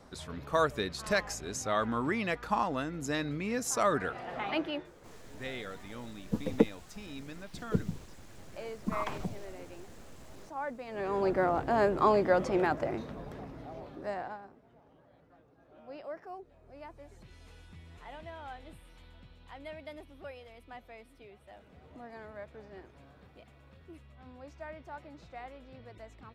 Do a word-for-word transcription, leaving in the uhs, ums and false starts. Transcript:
From Carthage, Texas, are Marina Collins and Mia Sarter. Thank you. They are the only female team in the tournament. It is very intimidating. It's hard being the only girl, uh, only girl team out there. But, uh, we, we're cool. We got this. I don't know. I'm just. I've never done this before either. It's my first too, so we're gonna represent. Yeah. um, we started talking strategy, but that's